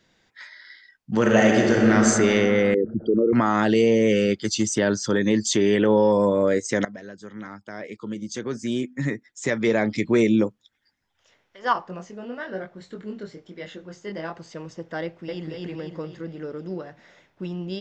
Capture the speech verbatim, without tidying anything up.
Vorrei che tornasse tutto normale, che ci sia il sole nel cielo e sia una bella giornata e come dice così si avvera anche quello. Esatto, ma secondo me allora a questo punto, se ti piace questa idea, possiamo settare qui il primo incontro di loro due. Quindi